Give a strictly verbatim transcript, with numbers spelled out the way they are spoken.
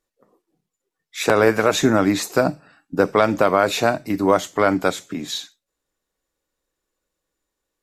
Xalet racionalista de planta baixa i dues plantes pis.